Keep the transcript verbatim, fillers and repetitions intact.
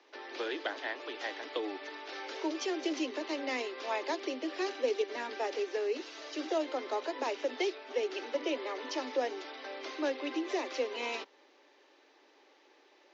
với bản án mười hai tháng tù. Cũng trong chương trình phát thanh này, ngoài các tin tức khác về Việt Nam và thế giới, chúng tôi còn có các bài phân tích về những vấn đề nóng trong tuần. Mời quý thính giả chờ nghe.